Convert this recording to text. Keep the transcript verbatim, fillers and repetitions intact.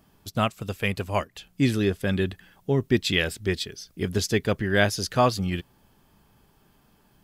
It's not for the faint of heart, easily offended, or bitchy-ass bitches. If the stick up your ass is causing you to